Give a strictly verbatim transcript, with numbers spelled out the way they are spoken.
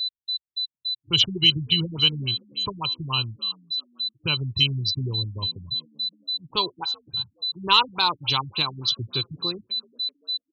So, Shelby, did you have any thoughts on seventeen's deal in Buffalo? So, not about Josh Allen specifically,